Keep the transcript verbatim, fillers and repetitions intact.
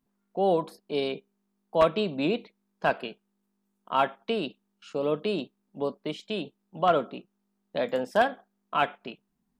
Quotes এ কটি bit থাকে? আটটি, ষোলোটি, বত্রিশটি, বারোটি? রাইট অ্যান্সার আটটি।